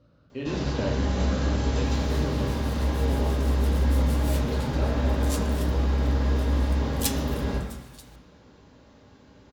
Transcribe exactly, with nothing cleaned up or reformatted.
It is a staggered